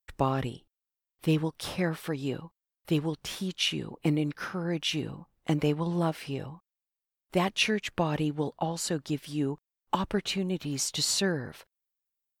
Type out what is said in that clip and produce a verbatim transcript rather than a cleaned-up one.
body. They will care for you. They will teach you and encourage you, and they will love you. That church body will also give you opportunities to serve.